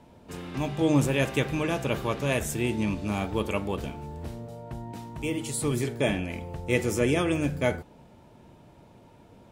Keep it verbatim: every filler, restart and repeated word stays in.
Но полной зарядки аккумулятора хватает в среднем на год работы. Перед часов зеркальный. Это заявлено как